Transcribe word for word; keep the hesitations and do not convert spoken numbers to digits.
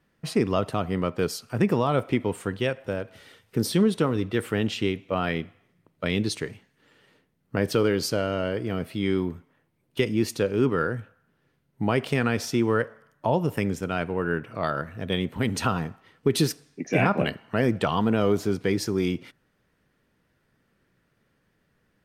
I actually love talking about this. I think a lot of people forget that consumers don't really differentiate by by industry, right? So there's, uh, you know, if you get used to Uber, why can't I see where all the things that I've ordered are at any point in time? Which is exactly happening, right? Like Domino's is basically